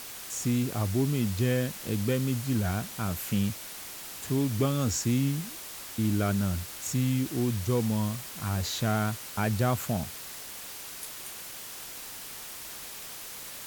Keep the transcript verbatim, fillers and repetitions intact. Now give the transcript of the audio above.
tí Abomey jẹ́ ẹgbẹ́ méjìlá ààfin tó gbọ́ràn sí ìlànà tí ó jọmọ́ àṣà Ajáfọ̀n.